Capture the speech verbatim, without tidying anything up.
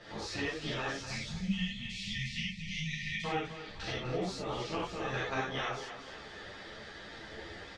Hilft die heißt trinken Husten und Schnupfen in der kalten Jahreszeit.